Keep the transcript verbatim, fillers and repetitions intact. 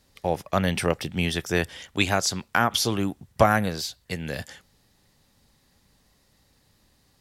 of uninterrupted music there. We had some absolute bangers in there.